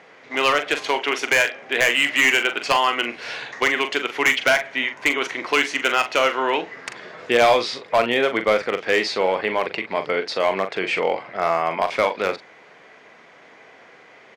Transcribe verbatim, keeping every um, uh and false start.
Miller, just talk to us about how you viewed it at the time, and when you looked at the footage back, do you think it was conclusive enough to overrule? Yeah, I was. I knew that we both got a piece, or he might have kicked my boot, so I'm not too sure. Um, I felt there was